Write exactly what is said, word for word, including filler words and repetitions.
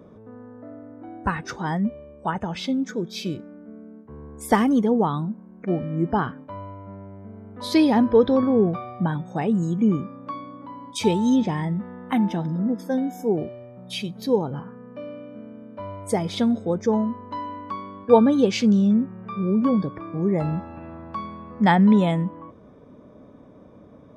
把船划到深处去，撒你的网捕鱼吧。虽然伯多禄满怀疑虑，却依然按照您的吩咐去做了。在生活中，我们也是您无用的仆人，难免